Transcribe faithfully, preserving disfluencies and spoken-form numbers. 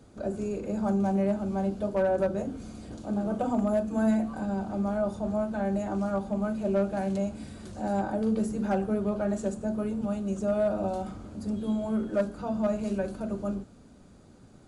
আজি এই সন্মানেৰে সন্মানিত কৰাৰ বাবে অনাগত সময়ত মই আমাৰ অসমৰ কাৰণে আমাৰ অসমৰ খেলৰ কাৰণে আৰু বেছি ভাল কৰিবৰ কাৰণে চেষ্টা কৰিম মই নিজৰ যোনটো মোৰ লক্ষ্য হয় সেই লক্ষ্যত উপনীত